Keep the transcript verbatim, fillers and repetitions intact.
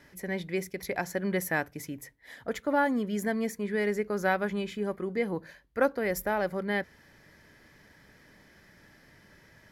více než dvě stě sedmdesát tři tisíc. Očkování významně snižuje riziko závažnějšího průběhu, proto je stále vhodné